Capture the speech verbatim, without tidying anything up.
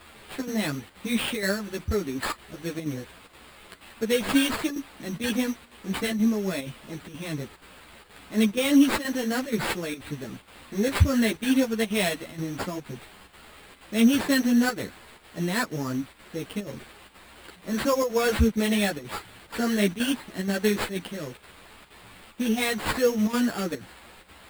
from them his share of the produce of the vineyard. But they seized him and beat him and sent him away empty-handed. And again he sent another slave to them, and this one they beat over the head and insulted. Then he sent another, and that one they killed. And so it was with many others. Some they beat, and others they killed. He had still one other,